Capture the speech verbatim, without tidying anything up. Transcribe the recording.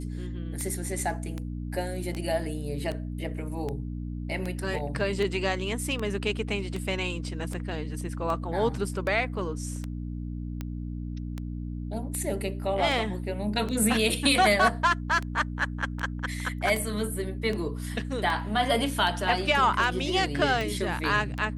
Uhum. Não sei se você sabe, tem canja de galinha. Já, já provou? É muito Can- bom. Canja de galinha, sim, mas o que que tem de diferente nessa canja? Vocês colocam Não, outros tubérculos? eu não sei o que que coloca, É. porque eu nunca cozinhei ela. Essa você me pegou. Tá, mas é de fato, É aí porque, tem ó, a canja de minha galinha. Deixa eu canja, ver. a, a